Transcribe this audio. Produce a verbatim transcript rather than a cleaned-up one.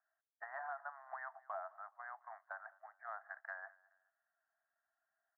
Ellas andan muy ocupadas, no he podido preguntarles mucho acerca de esto.